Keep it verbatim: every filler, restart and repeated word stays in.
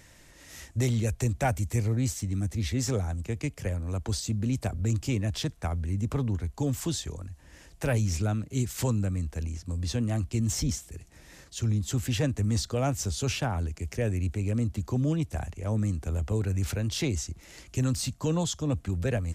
degli attentati terroristi di matrice islamica che creano la possibilità, benché inaccettabile, di produrre confusione tra Islam e fondamentalismo. Bisogna anche insistere sull'insufficiente mescolanza sociale che crea dei ripiegamenti comunitari e aumenta la paura dei francesi che non si conoscono più veramente